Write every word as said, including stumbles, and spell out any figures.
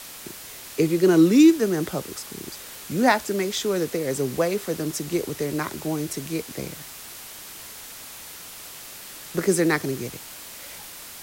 If you're going to leave them in public schools, you have to make sure that there is a way for them to get what they're not going to get there. Because they're not going to get it.